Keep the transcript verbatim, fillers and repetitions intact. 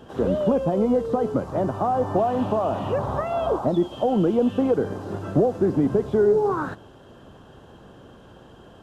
And cliff-hanging excitement and high-flying fun. You're free! And it's only in theaters. Walt Disney Pictures. Wow.